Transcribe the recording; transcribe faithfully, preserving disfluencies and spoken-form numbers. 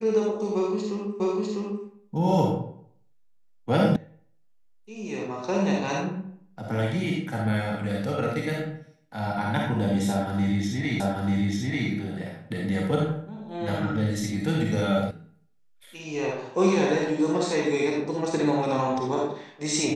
Tuh dapat tuh bagus tuh, bagus tuh. Oh, banget. Iya, makanya kan. Apalagi karena udah tua berarti kan uh, anak udah bisa mandiri sendiri, bisa mandiri sendiri gitu kan ya. Dan dia pun dapat Mm-mm. dari situ juga. Iya. Oh iya, dan juga Mas saya juga ingat untuk Mas tadi ngomongin orang tua di sini.